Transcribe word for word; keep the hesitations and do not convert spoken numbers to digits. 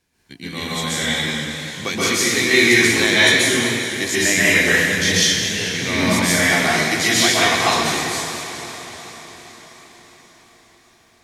You know what I'm saying? But, but see, the thing is, with that too, it's name recognition. You know what I'm saying? Like, it's just like politics.